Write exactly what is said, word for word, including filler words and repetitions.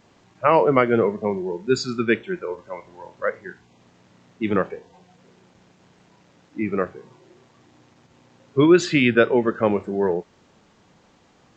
How am I going to overcome the world? This is the victory that overcomes the world, right here. Even our faith. Even our faith. Who is he that overcometh the world?